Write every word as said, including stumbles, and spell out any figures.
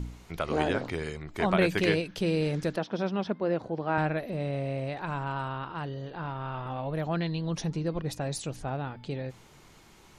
Dalovilla, claro. que, que Hombre, parece que, que... que, entre otras cosas, no se puede juzgar eh, a, a, a Obregón en ningún sentido porque está destrozada, quiero decir.